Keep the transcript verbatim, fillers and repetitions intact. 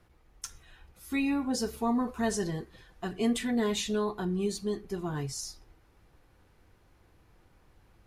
Freer was a former president of International Amusement Device.